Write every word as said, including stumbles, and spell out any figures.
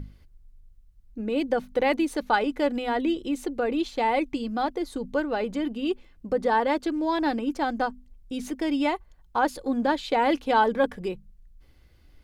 में दफतरै दी सफाई करने आह्‌ली इस बड़ी शैल टीमा ते सुपरवाइजर गी बजारै च मुहाना नेईं चांह्दा, इस करियै अस उं'दा शैल ख्याल रखगे।